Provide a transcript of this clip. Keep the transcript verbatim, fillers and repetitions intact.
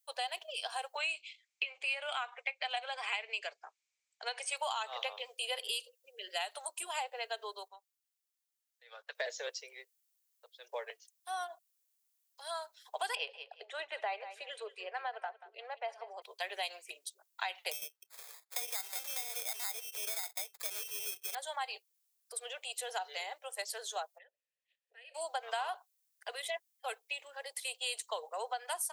होता है ना कि हर कोई इंटीरियर आर्किटेक्ट अलग अलग हायर नहीं करता। अगर किसी को आर्किटेक्ट इंटीरियर एक भी मिल जाए तो वो क्यों हायर करेगा दो दो को? सही बात है, पैसे बचेंगे, सबसे इम्पोर्टेंट। हाँ हाँ, और पता है जो डिजाइनिंग फील्ड्स होती है ना, मैं बताती हूँ, इनमें पैसा बहुत होता है डिजाइनिंग फील्ड्स में। I tell you, for example हमारे इंटीरियर आता है चैनल टीवी होती है ना जो हमारी, तो उसमें जो टीचर्स आते हैं, प्रोफेसर्स जो आते हैं, भाई वो बंदा अभी शायद थर्टी टू थर्टी थ्री की एज का होगा, वो बंदा